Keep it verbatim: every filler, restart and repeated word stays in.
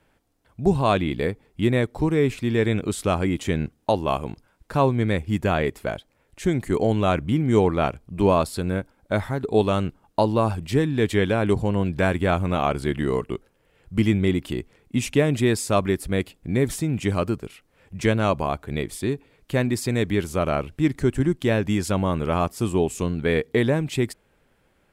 Bu haliyle yine Kureyşlilerin ıslahı için Allah'ım kavmime hidayet ver. Çünkü onlar bilmiyorlar duasını ehad olan Allah Celle Celaluhu'nun dergahına arz ediyordu. Bilinmeli ki işkenceye sabretmek nefsin cihadıdır. Cenab-ı Hak nefsi kendisine bir zarar, bir kötülük geldiği zaman rahatsız olsun ve elem çeksin